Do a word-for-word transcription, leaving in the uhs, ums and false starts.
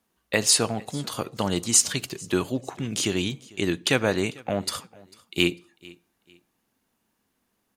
Elle se rencontre dans les districts de Rukungiri et de Kabale entre et.